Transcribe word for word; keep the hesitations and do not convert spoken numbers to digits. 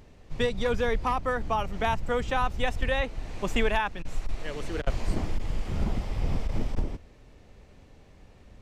Big Yozeri popper, bought it from Bass Pro Shops yesterday. We'll see what happens. Yeah, we'll see what happens.